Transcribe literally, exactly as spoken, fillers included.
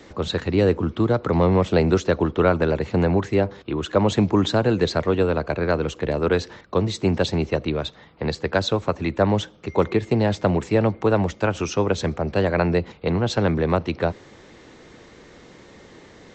Consejería de Cultura, promovemos la industria cultural de la región de Murcia y buscamos impulsar el desarrollo de la carrera de los creadores con distintas iniciativas. En este caso, facilitamos que cualquier cineasta murciano pueda mostrar sus obras en pantalla grande en una sala emblemática